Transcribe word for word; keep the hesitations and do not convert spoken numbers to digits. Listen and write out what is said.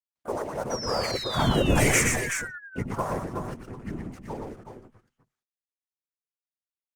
Nation.